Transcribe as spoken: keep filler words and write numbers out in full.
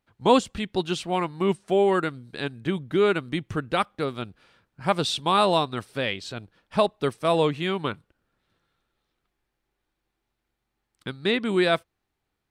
Most people just want to move forward and, and do good and be productive and have a smile on their face and help their fellow human. And maybe we have